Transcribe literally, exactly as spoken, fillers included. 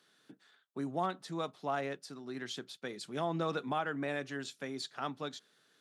We want to apply it to the leadership space. We all know that modern managers face complex